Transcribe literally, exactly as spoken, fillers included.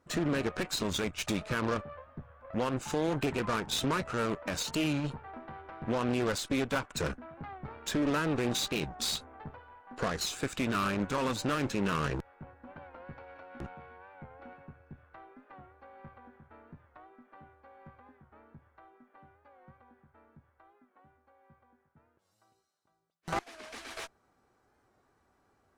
two megapixels H D camera, one four gigabyte micro S D, one U S B adapter, two landing skids. Price fifty-nine ninety-nine.